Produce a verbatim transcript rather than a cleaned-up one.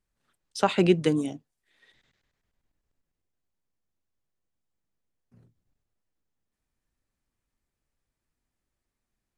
صح جدا يعني.